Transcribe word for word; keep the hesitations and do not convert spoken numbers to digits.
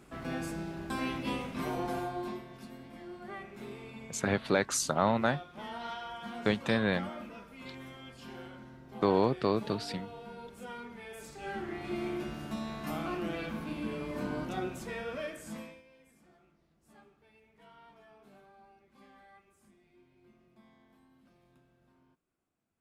Essa reflexão, né? Tô entendendo. Tô, tô, tô sim.